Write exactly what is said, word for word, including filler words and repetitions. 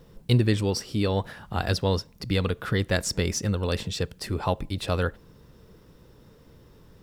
individuals heal, uh, as well as to be able to create that space in the relationship to help each other.